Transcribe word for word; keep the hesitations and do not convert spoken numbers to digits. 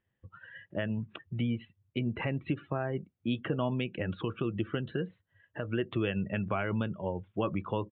And these intensified economic and social differences have led to an environment of what we call